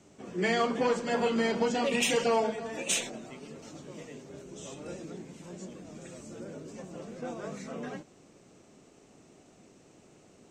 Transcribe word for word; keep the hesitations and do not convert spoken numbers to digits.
मैं उनको इस महफिल में खुश आमदीद कहता हूँ।